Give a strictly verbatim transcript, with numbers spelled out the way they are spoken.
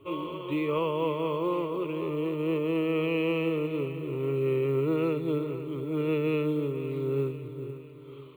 دیار